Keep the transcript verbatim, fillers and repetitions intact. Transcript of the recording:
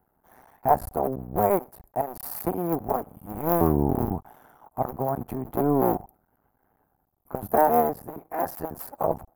has to wait and see what you are going to do. Because that is the essence of